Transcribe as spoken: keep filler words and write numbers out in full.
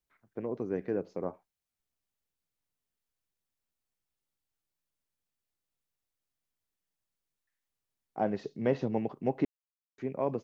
في نقطة زي كده بصراحة. انا ش... ماشي، هم مخ- ممكن فين اه بس